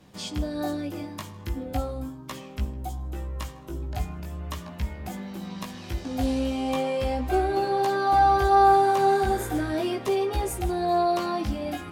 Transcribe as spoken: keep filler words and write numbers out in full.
Ночная ночь, небо знает и не знает